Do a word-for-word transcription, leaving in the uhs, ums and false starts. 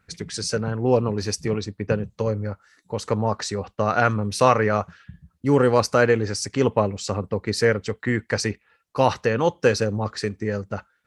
järjestyksessä näin luonnollisesti olisi pitänyt toimia, koska Max johtaa M M-sarjaa. Juuri vasta edellisessä kilpailussahan toki Sergio kyykkäsi kahteen otteeseen Maxin tieltä,